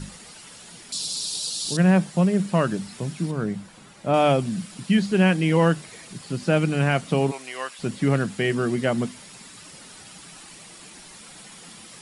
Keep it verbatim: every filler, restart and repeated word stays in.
We're going to have plenty of targets. Don't you worry. Uh, Houston at New York. It's a seven and a half total. New York's a two hundred favorite. We got Mc